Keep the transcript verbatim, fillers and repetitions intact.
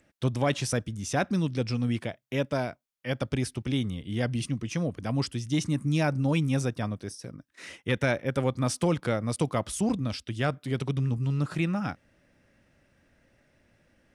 то два часа пятьдесят минут для Джона Уика — это, это преступление. И я объясню почему. Потому что здесь нет ни одной не затянутой сцены. Это, это вот настолько, настолько абсурдно, что я, я такой думаю, ну, ну нахрена?